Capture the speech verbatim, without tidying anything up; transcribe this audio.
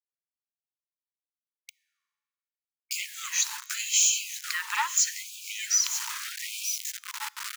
Чтобы добраться до небес.